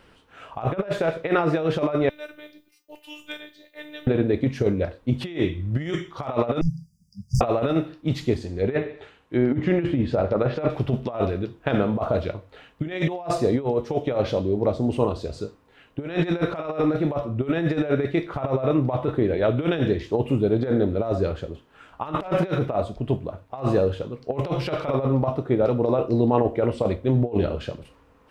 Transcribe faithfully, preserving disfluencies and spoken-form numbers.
Arkadaşlar en az yağış alan yerler otuz derece enlemlerindeki çöller. iki. Büyük karaların karaların iç kesimleri. Üçüncüsü ise arkadaşlar kutuplar dedim. Hemen bakacağım. Güneydoğu Asya. Yo, çok yağış alıyor. Burası Muson Asyası. Dönenceler karalarındaki batı, dönencelerdeki karaların batı kıyıları. Ya dönence işte otuz derece enlemler, az yağış alır. Antarktika kıtası, kutuplar, az yağış alır. Orta kuşak karaların batı kıyıları, buralar ılıman okyanusal iklim, bol yağış alır.